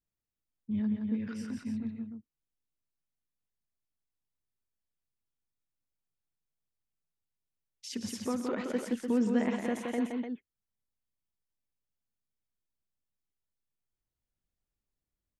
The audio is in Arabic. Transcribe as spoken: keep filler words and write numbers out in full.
يا رب يغفر يا رب. بس برضه إحساس الفوز ده إحساس حلو.